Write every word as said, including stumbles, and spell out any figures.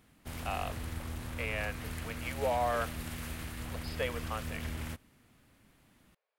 Um, and when you are, let's stay with hunting.